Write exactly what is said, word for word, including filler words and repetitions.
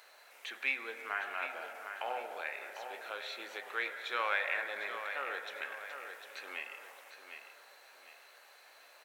to be with my mother always, because she's a great joy and an encouragement to me.